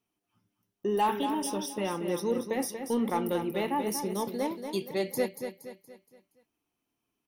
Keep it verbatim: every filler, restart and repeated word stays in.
L'àguila sosté amb les urpes un ram d'olivera de sinople i tretze.